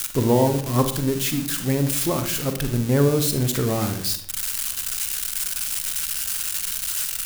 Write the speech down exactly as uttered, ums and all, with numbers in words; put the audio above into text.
The long, obstinate cheeks ran flush up to the narrow, sinister eyes.